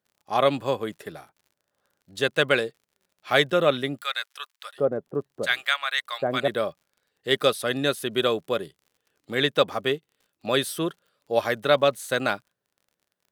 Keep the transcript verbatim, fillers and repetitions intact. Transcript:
ଆରମ୍ଭ ହୋଇଥିଲା, ଯେତେବେଳେ ହାଇଦର୍ ଅଲ୍ଲୀଙ୍କ ନେତୃତ୍ୱରେ ଚାଙ୍ଗାମାରେ କମ୍ପାନୀର ଏକ ସୈନ୍ୟଶିବିର ଉପରେ ମିଳିତ ଭାବେ ମୈଶୂର ଓ ହାଇଦ୍ରାବାଦ ସେନା